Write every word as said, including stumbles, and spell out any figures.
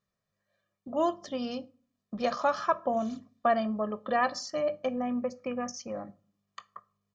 Guthrie viajó a Japón para involucrarse en la investigación.